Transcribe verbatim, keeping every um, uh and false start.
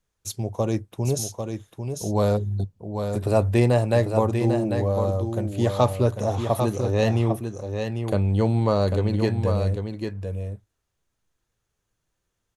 اسمه قرية اسمه تونس. قرية تونس. واتغدينا هناك برضو، واتغدينا هناك و- برضو، وكان في وكان حفلة في حفلة حفلة أغاني، حفلة أغاني، وكان يوم وكان جميل يوم جدا يعني. جميل جدا يعني.